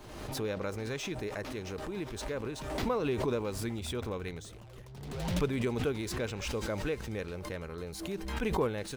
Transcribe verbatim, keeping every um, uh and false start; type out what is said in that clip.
своеобразной защитой от тех же пыли, песка, брызг, мало ли куда вас занесет во время съемки. Подведем итоги и скажем, что комплект Merlin Camera Lens Kit – прикольный аксессуар.